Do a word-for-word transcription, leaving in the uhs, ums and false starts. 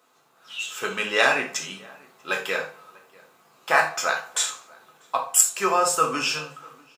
Familiarity, like a cataract, obscures the vision